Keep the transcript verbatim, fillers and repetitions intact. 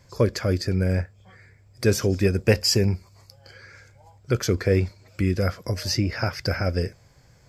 quite tight in there. It does hold the other bits in. Looks okay, but you'd have, obviously have to have it